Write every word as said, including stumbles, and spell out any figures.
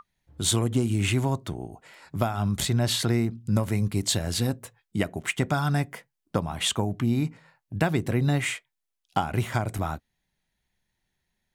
Zloději životů vám přinesli Novinky tečka cé zet, Jakub Štěpánek, Tomáš Skoupí, David Ryneš a Richard Vák.